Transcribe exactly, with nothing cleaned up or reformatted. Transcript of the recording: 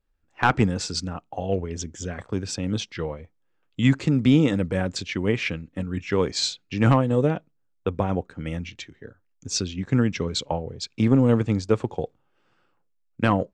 Happiness is not always exactly the same as joy. You can be in a bad situation and rejoice. Do you know how I know that? The Bible commands you to here. It says you can rejoice always, even when everything's difficult. Now,